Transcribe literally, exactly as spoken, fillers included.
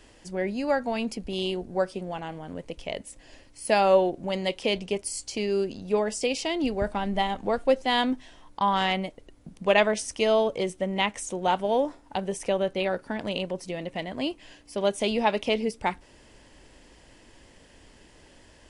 where you are going to be working one-on-one with the kids. So when the kid gets to your station, you work on them, work with them on whatever skill is the next level of the skill that they are currently able to do independently. So let's say you have a kid who's practicing